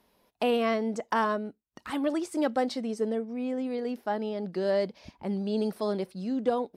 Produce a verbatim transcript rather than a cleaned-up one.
And um, I'm releasing a bunch of these, and they're really, really funny and good and meaningful. And if you don't